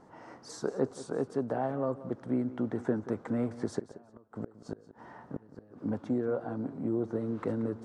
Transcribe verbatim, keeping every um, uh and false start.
It's, it's, it's a dialogue between two different techniques. It's a dialogue with the material I'm using, and it's